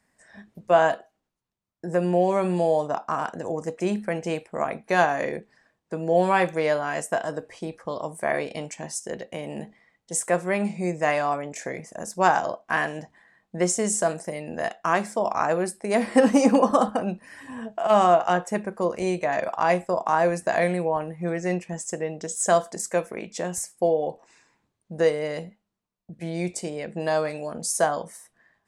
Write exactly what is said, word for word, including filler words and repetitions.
But the more and more that I, or the deeper and deeper I go, the more I realize that other people are very interested in discovering who they are in truth as well. And this is something that I thought I was the only one. Oh, our typical ego. I thought I was the only one who was interested in just self-discovery, just for the beauty of knowing oneself